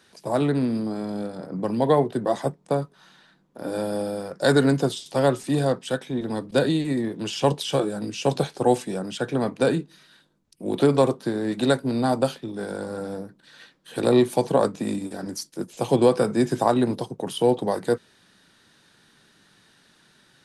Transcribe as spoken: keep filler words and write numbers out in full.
تتعلم آه، البرمجة وتبقى حتى آه، قادر ان انت تشتغل فيها بشكل مبدئي، مش شرط ش... يعني مش شرط احترافي، يعني شكل مبدئي، وتقدر تجيلك منها دخل آه، خلال فترة قد ايه، يعني تت- تاخد وقت قد ايه تتعلم وتاخد كورسات وبعد كده